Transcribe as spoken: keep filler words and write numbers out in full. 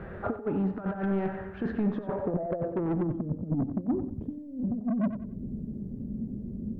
i zbadanie wszystkich drzew, które rosły w różnych miejscach.